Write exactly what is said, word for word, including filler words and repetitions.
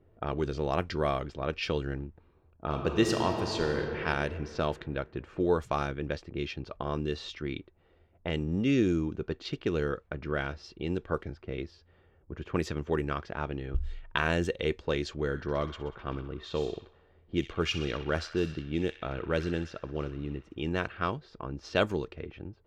uh, where there's a lot of drugs, a lot of children. Uh, but this officer had himself conducted four or five investigations on this street and knew the particular address in the Perkins case, which was twenty-seven forty Knox Avenue, as a place where drugs were commonly sold. He had personally arrested the unit uh, residents of one of the units in that house on several occasions.